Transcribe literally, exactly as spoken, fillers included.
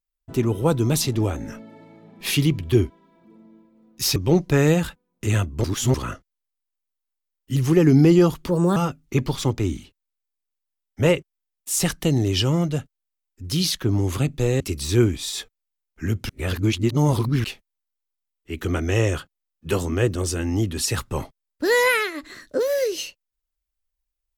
était le roi de Macédoine, Philippe deux. C'est bon père et un bon souverain. Il voulait le meilleur pour moi et pour son pays. Mais certaines légendes disent que mon vrai père était Zeus, le plus garguche des orgues, et que ma mère dormait dans un nid de serpents. Ah, oui.